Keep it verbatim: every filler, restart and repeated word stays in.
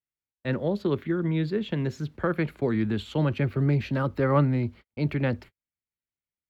And also, if you're a musician, this is perfect for you. There's so much information out there on the internet